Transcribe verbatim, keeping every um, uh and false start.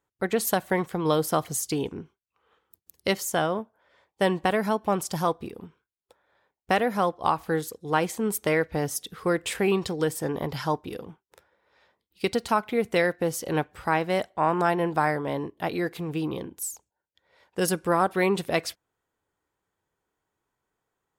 or just suffering from low self-esteem? If so, then BetterHelp wants to help you. BetterHelp offers licensed therapists who are trained to listen and to help you. You get to talk to your therapist in a private online environment at your convenience. There's a broad range of experts